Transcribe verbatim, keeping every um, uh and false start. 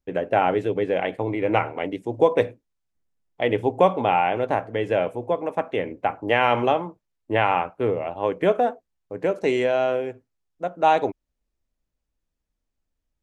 Thì đại trà ví dụ bây giờ anh không đi Đà Nẵng mà anh đi Phú Quốc đi, anh đi Phú Quốc mà em nói thật bây giờ Phú Quốc nó phát triển tạp nham lắm, nhà cửa hồi trước á, hồi trước thì ờ, đất đai cũng